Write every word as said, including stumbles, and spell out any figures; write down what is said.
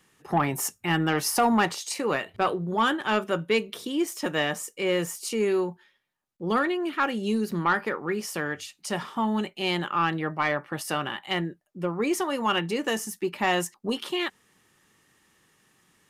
points, and there's so much to it. But one of the big keys to this is to learning how to use market research to hone in on your buyer persona. And the reason we want to do this is because we can't